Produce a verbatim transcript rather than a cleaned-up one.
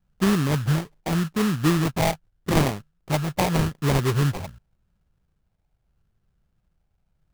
ती मध्ये अन्तिम दुईवटा प्रभावमा लागू हुन्छन्।